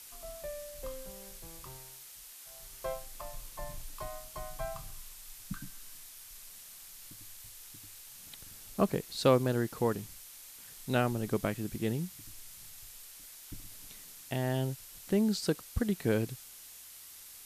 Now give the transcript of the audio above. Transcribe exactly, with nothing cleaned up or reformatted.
Okay, so I made a recording. Now I'm going to go back to the beginning. And things look pretty good